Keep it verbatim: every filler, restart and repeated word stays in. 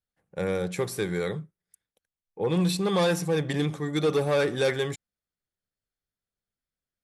Ee, çok seviyorum. Onun dışında maalesef hani bilim kurguda daha ilerlemiş